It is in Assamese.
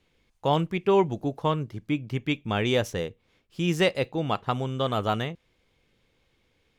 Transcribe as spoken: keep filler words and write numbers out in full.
কণপিতৌৰ বুকুখন ঢিপিক ঢিপিক মাৰি আছে সি যে একো মাথা মুণ্ড নাজানে